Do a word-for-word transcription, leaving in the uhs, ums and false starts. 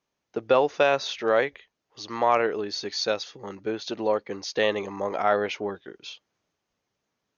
The Belfast strike was moderately successful and boosted Larkin's standing among Irish workers.